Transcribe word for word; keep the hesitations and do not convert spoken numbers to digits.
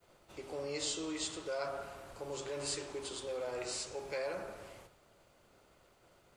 e com isso estudar como os grandes circuitos neurais operam